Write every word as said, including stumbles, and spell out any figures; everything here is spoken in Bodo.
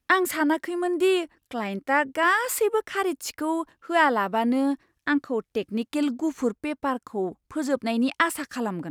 आं सानाखैमोन दि क्लायेन्टआ गासैबो खारिथिखौ होआलाबानो आंखौ टेकनिकेल गुफुर पेपारखौ फोजोबनायनि आसा खालामगोन!